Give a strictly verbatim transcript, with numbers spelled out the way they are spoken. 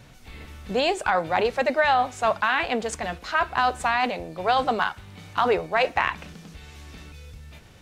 These are ready for the grill, so I am just gonna pop outside and grill them up. I'll be right back.